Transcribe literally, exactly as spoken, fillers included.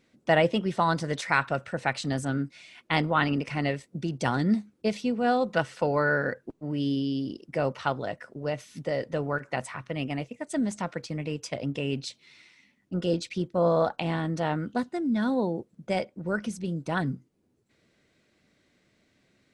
that I think we fall into the trap of perfectionism and wanting to kind of be done, if you will, before we go public with the the work that's happening. And I think that's a missed opportunity to engage engage people and um, let them know that work is being done.